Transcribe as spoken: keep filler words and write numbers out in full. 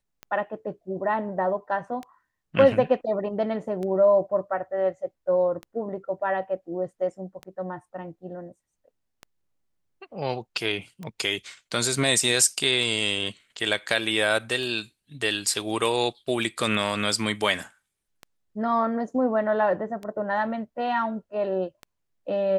para que te cubran, dado caso, pues, uh-huh. de que te brinden el seguro por parte del sector público, para que tú estés un poquito más tranquilo en ese aspecto. Ok, ok. Entonces me decías que, que la calidad del, del seguro público no, no es muy buena. No, no es muy bueno. La, desafortunadamente, aunque el, eh,